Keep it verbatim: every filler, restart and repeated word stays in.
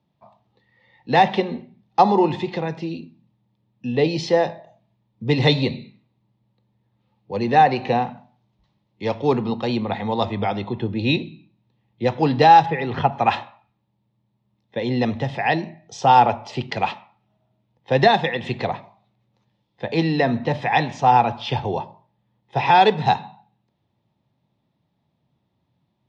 لكن أمر الفكرة ليس بالهين، ولذلك يقول ابن القيم رحمه الله في بعض كتبه، يقول دافع الخطرة فإن لم تفعل صارت فكرة، فدافع الفكرة، فإن لم تفعل صارت شهوة، فحاربها.